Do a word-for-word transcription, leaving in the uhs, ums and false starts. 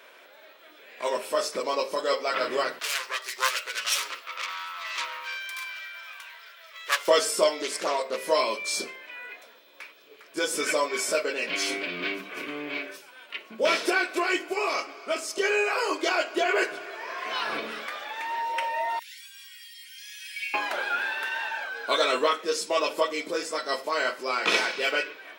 Our first the motherfucker up like a grand. First song is called The Frogs. This is on the seven inch. One, two, three, four. Let's get it on, God damn it. I'm gonna rock this motherfucking place like a firefly, God damn it.